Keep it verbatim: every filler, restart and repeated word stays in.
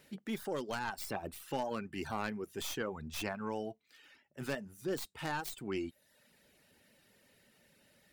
Week before last, I'd fallen behind with the show in general, and then this past week,